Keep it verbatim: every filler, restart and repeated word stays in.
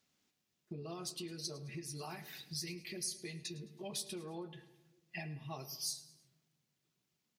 The last years of his life Zenker spent in Oosterode am Harz.